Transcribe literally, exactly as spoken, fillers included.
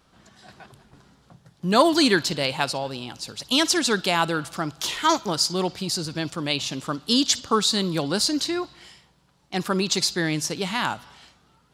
No leader today has all the answers. Answers are gathered from countless little pieces of information from each person you'll listen to and from each experience that you have.